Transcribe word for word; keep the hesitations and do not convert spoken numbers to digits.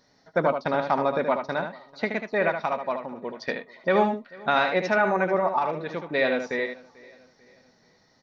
পারছে না, সামলাতে পারছে না, সেক্ষেত্রে এরা খারাপ পারফর্ম করছে। এবং এছাড়া মনে করো আরো যেসব প্লেয়ার আছে